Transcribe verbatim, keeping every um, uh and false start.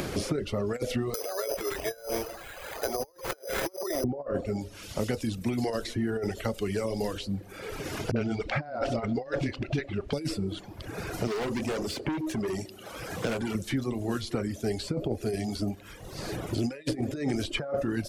six. I read through it, and I read through it again. And the Lord said, look where you marked. And I've got these blue marks here and a couple of yellow marks. And, and in the past, I'd marked these particular places. And the Lord began to speak to me. And I did a few little word study things, simple things. And it's an amazing thing in this chapter. It's